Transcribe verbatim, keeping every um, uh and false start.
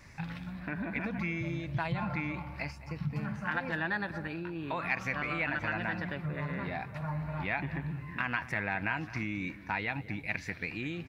Itu ditayang di S C T Anak Jalanan R C T I. Oh, R C T I Anak Jalanan. Ya. Ya. Anak Jalanan ditayang di R C T I